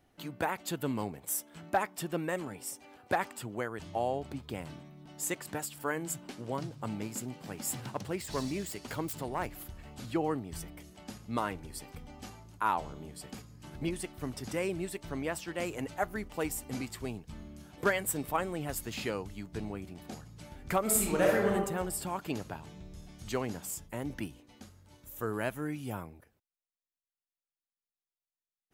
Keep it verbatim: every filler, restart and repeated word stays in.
you back to the moments, back to the memories, back to where it all began. Six best friends, one amazing place, a place where music comes to life. Your music, my music, our music. Music from today, music from yesterday, and every place in between. Branson finally has the show you've been waiting for. Come see what everyone in town is talking about. Join us and be forever young.